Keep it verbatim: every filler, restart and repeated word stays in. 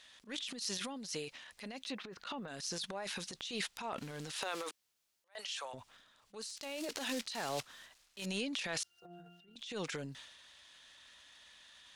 Rich Missus Romsey connected with commerce as wife of the chief partner in the firm of Renshaw, was staying at the hotel in the interests of her three children.